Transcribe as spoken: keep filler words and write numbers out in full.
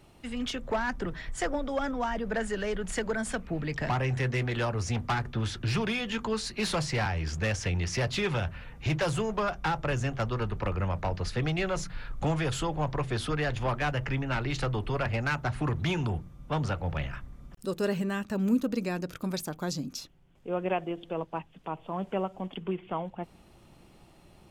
vinte e quatro, segundo o Anuário Brasileiro de Segurança Pública. Para entender melhor os impactos jurídicos e sociais dessa iniciativa, Rita Zuba, a apresentadora do programa Pautas Femininas, conversou com a professora e advogada criminalista doutora Renata Furbino. Vamos acompanhar. Doutora Renata, muito obrigada por conversar com a gente. Eu agradeço pela participação e pela contribuição com a